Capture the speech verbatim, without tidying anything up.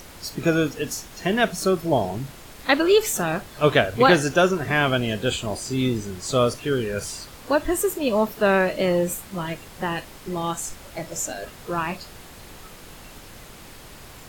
It's because it's ten episodes long. I believe so. Okay, because what? It doesn't have any additional seasons, so I was curious. What pisses me off, though, is, like, that last episode, right?